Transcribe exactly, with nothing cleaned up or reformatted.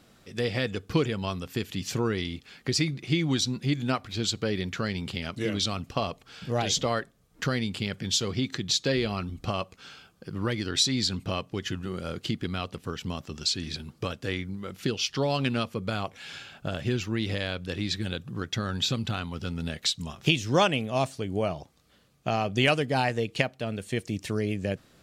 they had to put him on the fifty-three because he he was he did not participate in training camp. Yeah. He was on PUP right. to start training camp, and so he could stay on PUP, regular season PUP, which would uh, keep him out the first month of the season. But they feel strong enough about uh, his rehab that he's going to return sometime within the next month. He's running awfully well. Uh, the other guy they kept on the fifty-three that